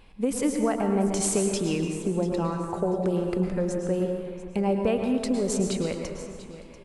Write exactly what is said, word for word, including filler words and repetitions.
This is what I meant to say to you, he went on coldly and composedly, and I beg you to listen to it.